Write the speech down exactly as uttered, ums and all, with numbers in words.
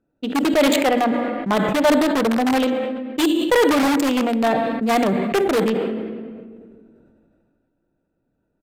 നികുതി പരിഷ്കരണം മധ്യവർഗ കുടുംബങ്ങളിൽ ഇത്ര ഗുണം ചെയ്യുമെന്ന് ഞാൻ ഒട്ടും പ്രതി